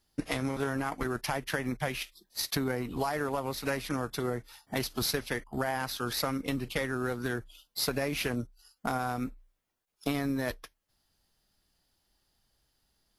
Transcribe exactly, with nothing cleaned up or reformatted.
and whether or not we were titrating patients to a lighter level of sedation or to a, a specific R A S or some indicator of their sedation, um, and that